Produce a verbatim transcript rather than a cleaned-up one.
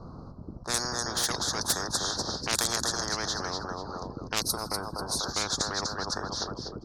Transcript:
Then initial footage, editing the original, out of focus, first real footage.